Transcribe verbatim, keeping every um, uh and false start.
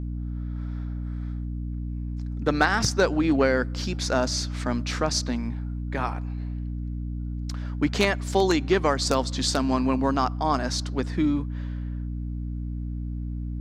The mask that we wear keeps us from trusting God. We can't fully give ourselves to someone when we're not honest with who